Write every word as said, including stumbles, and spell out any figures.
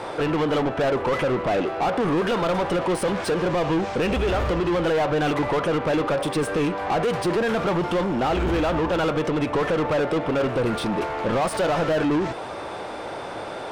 రెండు వందల ముప్పై ఆరు కోట్ల రూపాయలు. అటు రోడ్ల మరమ్మతుల కోసం చంద్రబాబు రెండు వేల తొమ్మిది వందల యాభై నాలుగు కోట్ల రూపాయలు ఖర్చు చేస్తే అదే జగనన్న ప్రభుత్వం నాలుగు వేల నూట నలభై తొమ్మిది కోట్ల రూపాయలతో పునరుద్ధరించింది. రాష్ట్ర రహదారులు